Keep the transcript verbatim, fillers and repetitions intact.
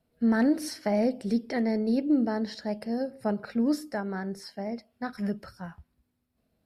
Mansfeld liegt an der Nebenbahnstrecke von Klostermansfeld nach Wippra.